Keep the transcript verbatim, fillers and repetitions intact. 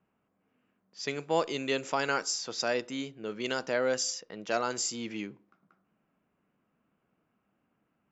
Singapore Indian Fine Arts Society Novena Terrace and Jalan Seaview